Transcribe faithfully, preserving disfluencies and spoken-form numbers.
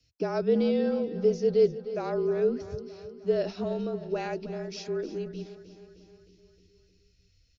Gobineau visited Bayreuth, the home of Wagner, shortly before.